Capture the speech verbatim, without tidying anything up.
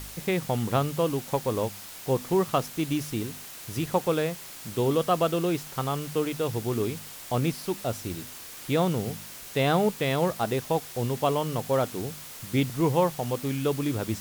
সেই সম্ভ্ৰান্ত লোকসকলক কঠোৰ শাস্তি দিছিল যিসকলে দৌলতাবাদলৈ স্থানান্তৰিত হ'বলৈ অনিচ্ছুক আছিল, কিয়নো তেওঁ তেওঁৰ আদেশক অনুপালন নকৰাটো বিদ্ৰোহৰ সমতুল্য বুলি ভাবিছিল।